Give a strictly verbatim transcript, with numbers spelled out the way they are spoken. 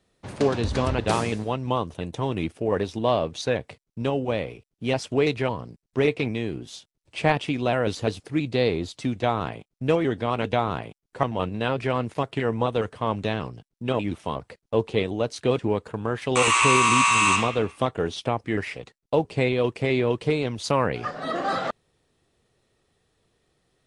Ford is gonna die in one month and Tony Ford is lovesick. No way. Yes way John. Breaking news. Chachi Laras has three days to die. No you're gonna die. Come on now John, fuck your mother, calm down. No you fuck. Okay let's go to a commercial. Okay leave me you motherfuckers, stop your shit. Okay okay okay I'm sorry.